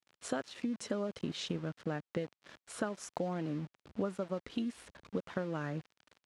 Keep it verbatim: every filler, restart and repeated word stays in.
Such futility, she reflected, self-scorning, was of a piece with her life.